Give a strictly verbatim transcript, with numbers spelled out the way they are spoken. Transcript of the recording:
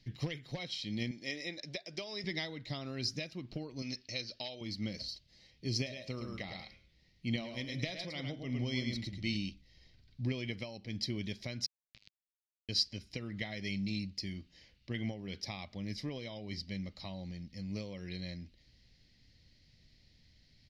Great question. And, and, and th- the only thing I would counter is that's what Portland has always missed, is that, that third, third guy. guy. You know, you know and, and that's, that's what I'm hoping, hoping Williams, Williams could be, really develop into a defensive, just the third guy they need to bring them over the top, when it's really always been McCollum and, and Lillard. And then